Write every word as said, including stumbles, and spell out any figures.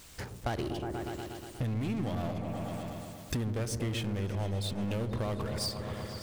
Buddy. And meanwhile, the investigation made almost no progress.